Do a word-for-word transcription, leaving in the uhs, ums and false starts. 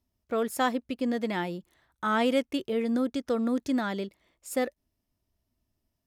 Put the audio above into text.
പ്രോത്സാഹിപ്പിക്കുന്നതിനായി ആയിരത്തിഎഴുന്നൂറ്റിതൊണ്ണൂറ്റിനാലിൽ sir